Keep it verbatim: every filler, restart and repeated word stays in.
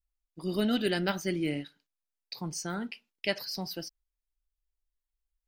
Rue Renaud de la Marzelière, trente-cinq, quatre cent soixante.